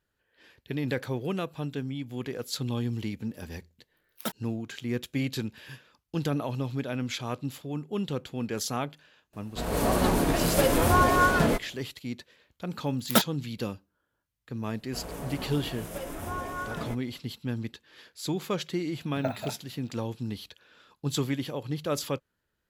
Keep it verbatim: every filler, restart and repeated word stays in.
Denn in der Corona-Pandemie wurde er zu neuem Leben erweckt. Not lehrt beten. Und dann auch noch mit einem schadenfrohen Unterton, der sagt, man muss wenn es schlecht geht, dann kommen Sie schon wieder. Gemeint ist in die Kirche. Da komme ich nicht mehr mit. So verstehe ich meinen christlichen Glauben nicht. Und so will ich auch nicht als Ver